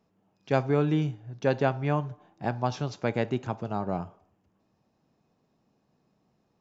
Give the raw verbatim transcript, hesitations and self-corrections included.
Ravioli Jajangmyeon and Mushroom Spaghetti Carbonara